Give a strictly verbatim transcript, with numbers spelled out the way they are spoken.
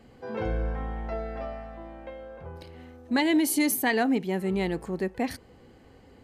Madame, Monsieur, salam et bienvenue à nos cours de pertes.